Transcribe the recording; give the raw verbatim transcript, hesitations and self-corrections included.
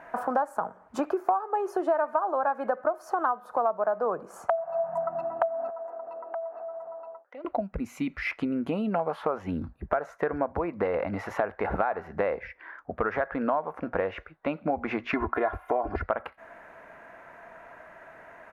a fundação. De que forma isso gera valor à vida profissional dos colaboradores? Tendo como princípios que ninguém inova sozinho e para se ter uma boa ideia é necessário ter várias ideias, o projeto Inova Funpresp tem como objetivo criar formas para que